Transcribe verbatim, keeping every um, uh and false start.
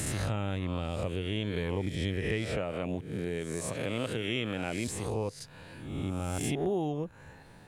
שיחה עם החברים בלובי תשעים ותשע ושחקנים אחרים מנהלים שיחות עם הציבור,